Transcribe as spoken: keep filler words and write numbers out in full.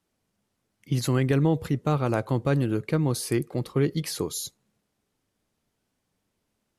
Ils ont également pris part à la campagne de Kamosé contre les Hyksos.